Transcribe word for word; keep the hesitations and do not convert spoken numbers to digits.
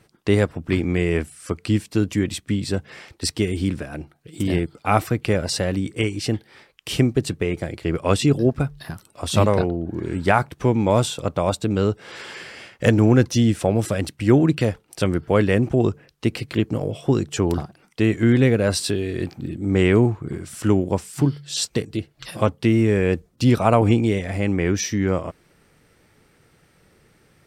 Det her problem med forgiftede dyr, de spiser, det sker i hele verden. I ja. Afrika og særligt i Asien, kæmpe tilbagegang i gribe. Også i Europa. Ja. Og så er der jo jagt på dem også, og der er også det med, at nogle af de former for antibiotika, som vi bruger i landbruget, det kan gribene overhovedet ikke tåle. Nej. Det ødelægger deres øh, maveflora fuldstændig, ja. Og det, øh, de er ret afhængige af at have en mavesyre.